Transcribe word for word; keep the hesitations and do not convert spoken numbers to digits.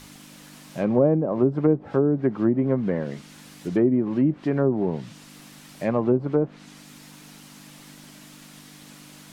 And when Elizabeth heard the greeting of Mary, the baby leaped in her womb. And Elizabeth